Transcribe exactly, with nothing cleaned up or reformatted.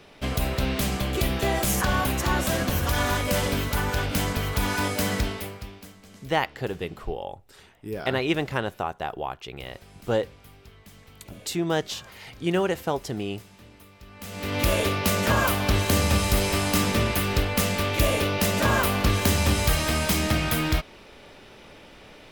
Gibt es auch tausend Fragen? That could have been cool. Yeah. And I even kind of thought that watching it. But too much, you know what it felt to me?